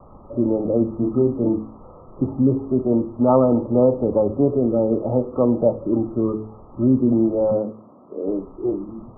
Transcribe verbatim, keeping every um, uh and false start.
in an eighty good and dismissed it, and now I'm glad that I did, and I have gone back into reading uh, uh,